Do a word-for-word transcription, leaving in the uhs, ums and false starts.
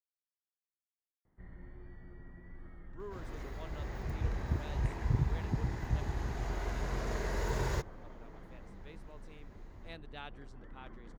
Brewers over one nothing lead over the Reds. Brandon Wood talking about my fantasy baseball team, and the Dodgers and the Padres